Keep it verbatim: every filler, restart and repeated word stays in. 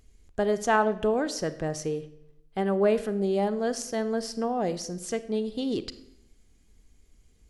"But it's out of doors," said Bessie, "and away from the endless, endless noise and sickening heat."